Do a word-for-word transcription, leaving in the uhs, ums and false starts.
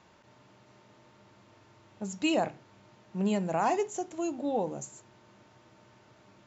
сбер мне нравится твой голос